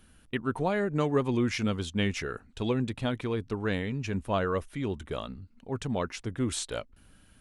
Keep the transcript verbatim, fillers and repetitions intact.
It required no revolution of his nature to learn to calculate the range and fire a field gun, or to march the goose step.